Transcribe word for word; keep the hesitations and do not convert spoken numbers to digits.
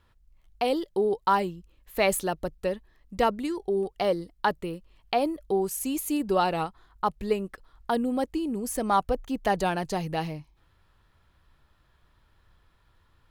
L ਓ ਆਈ ਫੈਸਲਾ ਪੱਤਰ, W O L ਅਤੇ ਐੱਨ ਓ ਸੀ ਸੀ ਦੁਆਰਾ ਅੱਪਲਿੰਕ ਅਨੁਮਤੀ ਨੂੰ ਸਮਾਪਤ ਕੀਤਾ ਜਾਣਾ ਚਾਹੀਦਾ ਹੈ।